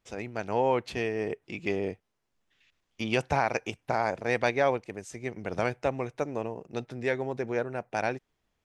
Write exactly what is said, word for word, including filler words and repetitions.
esa misma noche y que y yo estaba, re- estaba re paqueado porque pensé que en verdad me estaban molestando, ¿no? No entendía cómo te podía dar una parálisis.